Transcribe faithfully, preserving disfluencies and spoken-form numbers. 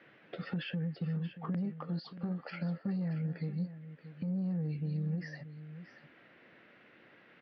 Dufashe urugero kuri Gospel Flavor ya mbere yari yabereye muri Serena